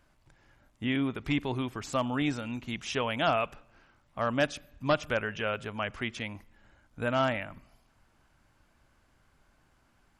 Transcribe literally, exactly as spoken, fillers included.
You, the people who for some reason keep showing up, are a much, much better judge of my preaching than I am.